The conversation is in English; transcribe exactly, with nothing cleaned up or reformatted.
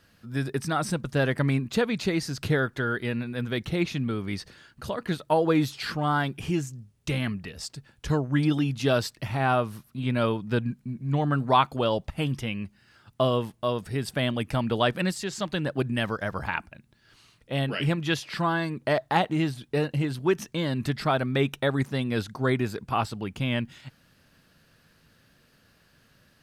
It's not sympathetic. I mean, Chevy Chase's character in, in the vacation movies, Clark is always trying his damnedest to really just have, you know, the Norman Rockwell painting of of his family come to life, and it's just something that would never ever happen. And right. him just trying at, at his at his wit's end to try to make everything as great as it possibly can.